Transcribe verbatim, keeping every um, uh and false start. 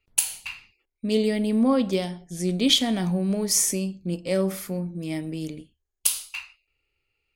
Milioni moja zidisha na humusi ni elfu mia mbili.